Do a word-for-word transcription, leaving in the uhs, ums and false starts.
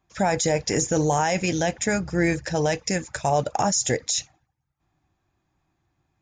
project is the live electro groove collective called Ostrich.